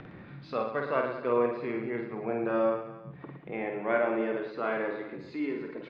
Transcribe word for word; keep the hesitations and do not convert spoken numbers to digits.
So first I'll just go into, here's the window, and right on the other side, as you can see, is a control